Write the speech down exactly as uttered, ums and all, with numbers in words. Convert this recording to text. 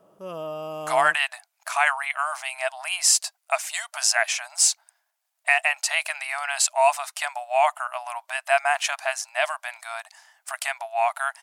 Uh... Guarded Kyrie Irving at least a few possessions, and, and taken the onus off of Kemba Walker a little bit. That matchup has never been good for Kemba Walker.